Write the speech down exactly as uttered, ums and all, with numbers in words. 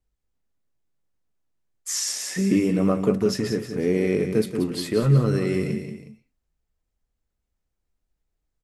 Sí, no me acuerdo si se fue de expulsión o de...